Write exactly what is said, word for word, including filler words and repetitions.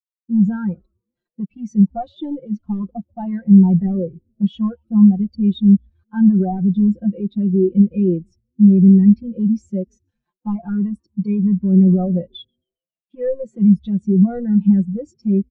Resigned. The piece in question is called A Fire in My Belly, a short film meditation on the ravages of H I V and AIDS, made in nineteen eighty-six by artist David Wojnarowicz. Here in the City's Jesse Lerner has this take